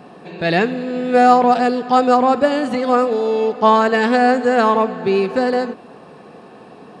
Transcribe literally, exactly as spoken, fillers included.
فلما رأى القمر بازغا قال هذا ربي فلم